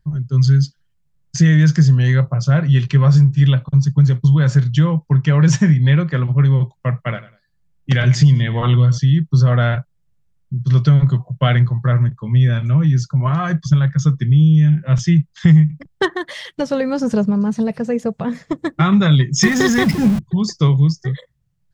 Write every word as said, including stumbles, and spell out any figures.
¿no? Entonces, sí hay días que se me llega a pasar y el que va a sentir la consecuencia, pues voy a ser yo, porque ahora ese dinero que a lo mejor iba a ocupar para ir al cine o algo así, pues ahora pues lo tengo que ocupar en comprarme comida, ¿no? Y es como, ay, pues en la casa tenía, así. Nos volvimos nuestras mamás, en la casa y sopa. Ándale, sí, sí, sí, justo, justo.